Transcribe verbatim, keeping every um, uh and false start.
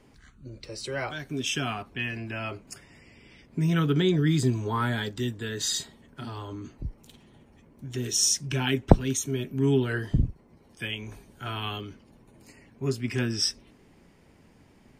and test her out. Back in the shop, and uh, you know, the main reason why I did this, um, this guide placement ruler thing, um, was because